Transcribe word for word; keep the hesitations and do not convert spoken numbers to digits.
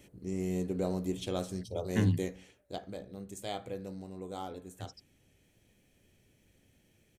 Eh, dobbiamo dircela Mm. sinceramente. Eh, beh, non ti stai aprendo un monologale, ti sta